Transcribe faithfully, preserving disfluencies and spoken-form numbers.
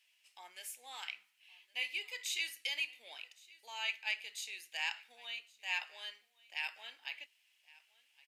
on this line. Now you could choose any point, like I could choose that point, that one, that one. I could